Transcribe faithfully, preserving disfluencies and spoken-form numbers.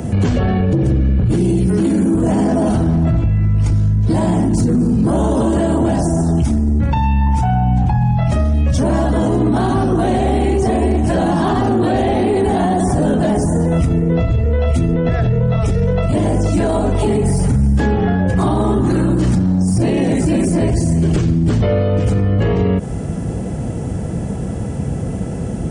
If you ever plan to motor west, travel my way, take the highway, that's the best. Get your kicks on Route sixty-six.